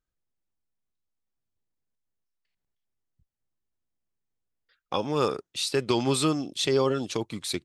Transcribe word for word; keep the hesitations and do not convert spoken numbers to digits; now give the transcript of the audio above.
Ama işte domuzun şey oranı çok yüksek.